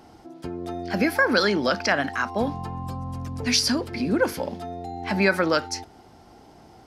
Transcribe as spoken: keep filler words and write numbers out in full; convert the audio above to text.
Have you ever really looked at an apple? They're so beautiful. Have you ever looked